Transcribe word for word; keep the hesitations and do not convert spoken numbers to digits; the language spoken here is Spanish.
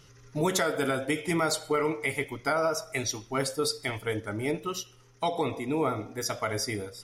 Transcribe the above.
Muchas de las víctimas fueron ejecutadas en supuestos enfrentamientos o continúan desaparecidas.